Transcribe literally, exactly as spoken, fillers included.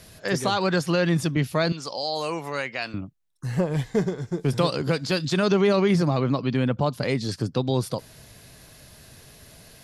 It's again. like we're just learning to be friends all over again. Because do, do you know the real reason why we've not been doing a pod for ages? Because Double stopped